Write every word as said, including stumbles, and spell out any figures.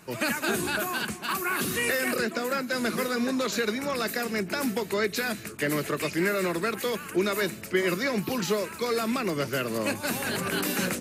En Restaurante El Mejor del Mundo servimos la carne tan poco hecha que nuestro cocinero Norberto una vez perdió un pulso con las manos de cerdo.